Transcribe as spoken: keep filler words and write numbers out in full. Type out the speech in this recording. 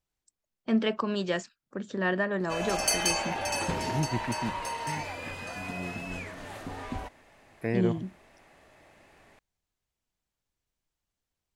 entre comillas, porque la verdad lo lavo yo, pero sí. Pero... Mm.